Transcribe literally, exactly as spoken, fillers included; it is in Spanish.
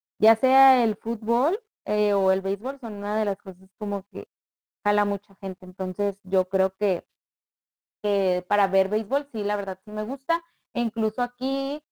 ya sea el fútbol eh, o el béisbol, son una de las cosas como que jala mucha gente. Entonces yo creo que, que para ver béisbol, sí, la verdad sí me gusta. E incluso aquí